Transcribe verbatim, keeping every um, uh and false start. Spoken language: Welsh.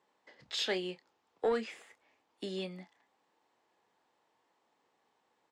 tri wyth un